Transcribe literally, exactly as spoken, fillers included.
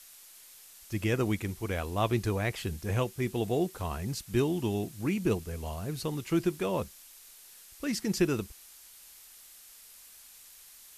Together we can put our love into action to help people of all kinds build or rebuild their lives on the truth of God. Please consider the